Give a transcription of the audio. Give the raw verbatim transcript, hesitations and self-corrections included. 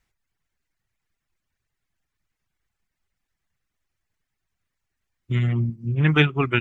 हम्म, नहीं बिल्कुल बिल्कुल।